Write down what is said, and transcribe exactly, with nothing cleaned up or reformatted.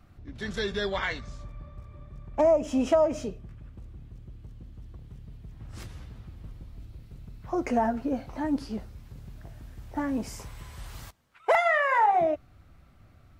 You think say they wise? Hey, she show she. Okay, I'm here. Thank you. Thanks. Hey!